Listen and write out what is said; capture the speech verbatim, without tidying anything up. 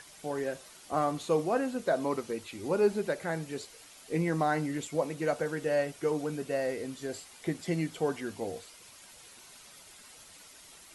for you. Um, so what is it that motivates you? What is it that kind of just in your mind, you're just wanting to get up every day, go win the day, and just continue towards your goals?